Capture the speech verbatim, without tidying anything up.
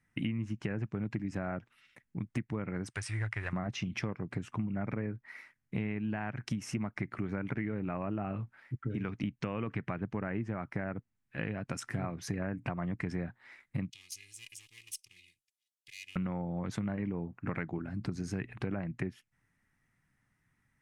y ni siquiera se pueden utilizar un tipo de red específica que se llama chinchorro, que es como una red eh, larguísima que cruza el río de lado a lado Ok. y, lo, y todo lo que pase por ahí se va a quedar eh, atascado, sea del tamaño que sea. Entonces, esa esa red les prohíbe, pero no, eso nadie lo, lo regula. Entonces, eh, entonces la gente